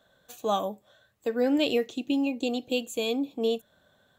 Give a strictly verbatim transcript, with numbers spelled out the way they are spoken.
Flow. The room that you're keeping your guinea pigs in needs